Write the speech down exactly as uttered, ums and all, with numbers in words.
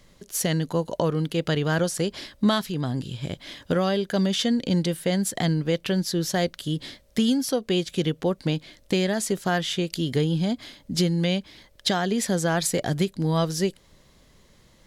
सैनिकों और उनके परिवारों से माफ़ी मांगी है। Royal commission in defence and veteran suicide की तीन सौ पेज की रिपोर्ट में तेरह सिफारिशें की गई हैं, जिनमें चालीस हजार से अधिक मुआवजे